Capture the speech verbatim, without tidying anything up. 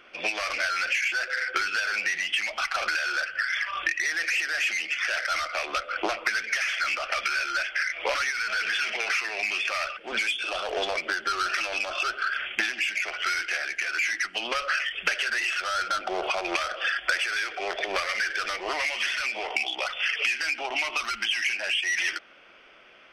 Bunların əlinə düşsə, özlərinin dediyi kimi ata bilərlər. Elə fikirləşməyin ki, səhvən atarlar. Lap belə qəsdən də ata bilərlər. Ona görə də bizim qonşuluğumuzda bu cür silahı olan bir dövlətin olması bizim üçün çox böyük təhlükədir. Çünki bunlar bəlkə də İsraildən qorxarlar, bəlkə də yox qorxurlar, Amerikadan qorxurlar, amma bizdən qorxmurlar. Bizdən qorxmazlar və bizim üçün hər şey eləyir.